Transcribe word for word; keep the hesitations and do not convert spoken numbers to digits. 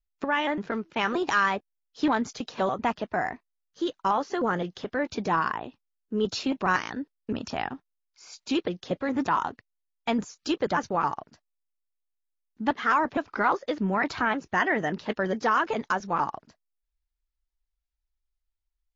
Brian from Family Guy. He wants to kill that Kipper. He also wanted Kipper to die. Me too, Brian. Me too. Stupid Kipper the dog. And stupid Oswald. The Powerpuff Girls is more times better than Kipper the dog and Oswald.